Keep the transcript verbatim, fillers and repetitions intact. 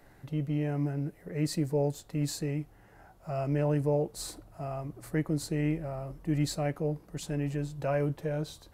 D B M and your A C volts, D C, uh, millivolts, um, frequency, uh, duty cycle percentages, diode test.